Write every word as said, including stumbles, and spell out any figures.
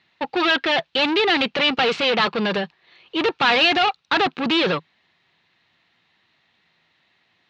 ബുക്കുകൾക്ക് എന്തിനാണ് ഇത്രയും പൈസ ഈടാക്കുന്നത്? ഇത് പഴയതോ അതോ പുതിയതോ?